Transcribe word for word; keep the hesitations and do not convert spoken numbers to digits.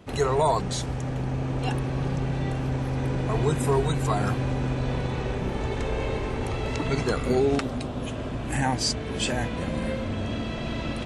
Get our logs. Yeah. Our wood for a wood fire. Look at that old house shack down there.